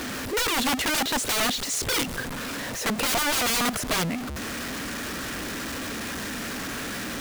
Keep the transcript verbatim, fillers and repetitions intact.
Please return to stage to speak. So Kevin began explaining.